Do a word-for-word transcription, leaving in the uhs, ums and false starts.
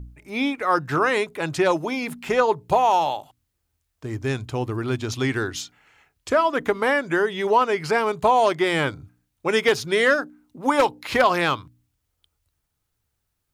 eat or drink until we've killed Paul." They then told the religious leaders, "Tell the commander you want to examine Paul again. When he gets near, we'll kill him."